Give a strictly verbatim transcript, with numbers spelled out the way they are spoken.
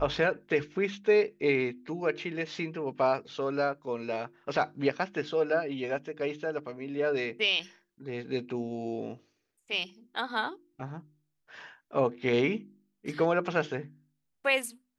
O sea, te fuiste eh, tú a Chile sin tu papá, sola, con la... O sea, viajaste sola y llegaste, caíste a la familia de, Sí, de, de tu... sí, ajá. Ajá. Ok. ¿Y cómo la pasaste? Pues